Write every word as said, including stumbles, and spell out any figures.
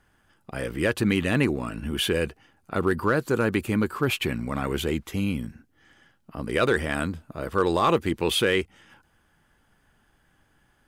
I have yet to meet anyone who said, "I regret that I became a Christian when I was eighteen." On the other hand, I've heard a lot of people say,